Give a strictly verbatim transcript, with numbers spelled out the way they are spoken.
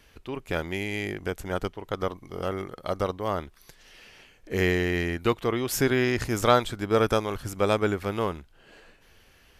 טורקיה, מבעצם מאטאטורק עד ארדואן. דוקטור יוסירי חיזרן שדיבר איתנו על חיזבאללה בלבנון.